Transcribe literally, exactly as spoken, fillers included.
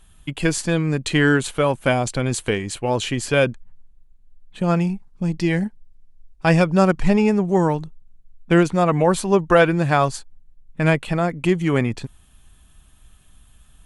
She kissed him. The tears fell fast on his face while she said, "Johnny, my dear, I have not a penny in the world. There is not a morsel of bread in the house, and I cannot give you any tonight."